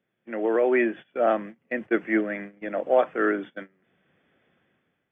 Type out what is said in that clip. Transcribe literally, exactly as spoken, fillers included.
you know, we're always um, interviewing, you know, authors and